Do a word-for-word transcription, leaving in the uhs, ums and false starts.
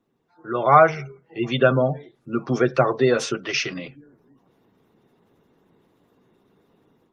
L'orage, évidemment, ne pouvait tarder à se déchaîner.